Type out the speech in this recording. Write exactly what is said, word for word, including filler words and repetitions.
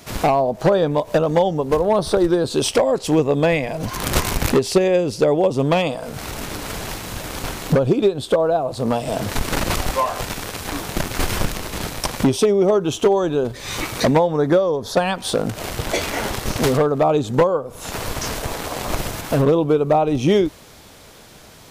I'll pray in a moment, but I want to say this. It starts with a man. It says there was a man, but he didn't start out as a man. You see, we heard the story to, a moment ago of Samson. We heard about his birth and a little bit about his youth.